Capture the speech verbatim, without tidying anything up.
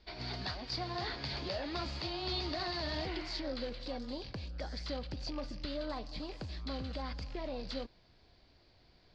You're my sinner. Look at you, look at me. 거울 속 비친 모습 be like twins. 뭔가 특별해 좀